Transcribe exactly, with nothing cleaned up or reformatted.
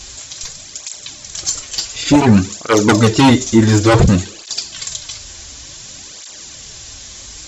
Фильм «Разбогатей или сдохни».